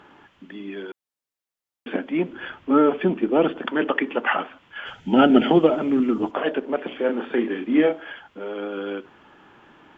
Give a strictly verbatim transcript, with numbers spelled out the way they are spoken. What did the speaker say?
بسعدين وفي انتظار استكمال بقية الأبحاث. مع الملحوظة أن الوقائع تتمثل في أن السيدة هذه